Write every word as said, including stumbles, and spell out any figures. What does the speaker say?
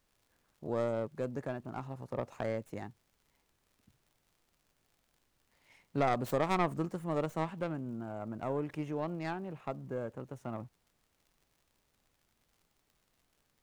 وبجد كانت من احلى فترات حياتي يعني. لا بصراحة انا فضلت في مدرسة واحدة من من اول كي جي واحد يعني لحد تالتة ثانوي.